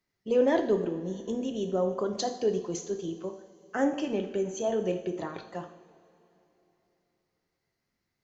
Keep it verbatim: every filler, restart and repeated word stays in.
Leonardo Bruni individua un concetto di questo tipo anche nel pensiero del Petrarca.